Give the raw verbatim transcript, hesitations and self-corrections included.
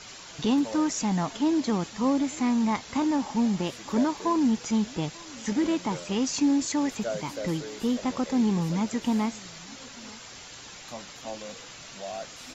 幻冬者の見城徹さんが他の本でこの本について優れた青春小説だと言っていたことにもうなずけます。